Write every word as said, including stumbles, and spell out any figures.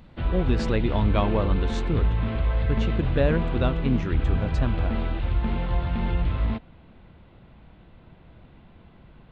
All this Lady Ongar well understood, but she could bear it without injury to her temper.